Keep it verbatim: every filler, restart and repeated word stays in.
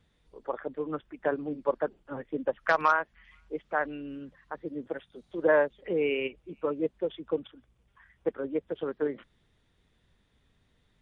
por ejemplo, un hospital muy importante, novecientas camas, están haciendo infraestructuras eh, y proyectos y consultas de proyectos, sobre todo